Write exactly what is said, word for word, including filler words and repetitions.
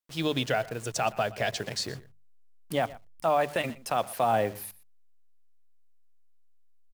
he will be drafted as a top five catcher next year. Yeah. Oh, I think top five.